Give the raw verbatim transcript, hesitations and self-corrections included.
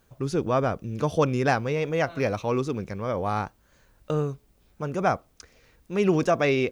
รู้สึกว่าแบบก็คนนี้แหละไม่ไม่อยากเปลี่ยนแล้วเขารู้สึกเหมือนกันว่าแบบว่าเออมันก็แบบไม่รู้จะไป